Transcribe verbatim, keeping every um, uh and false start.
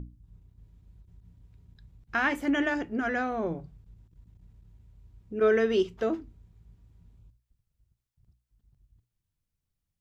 Ah, ese no lo, no lo, no lo he visto.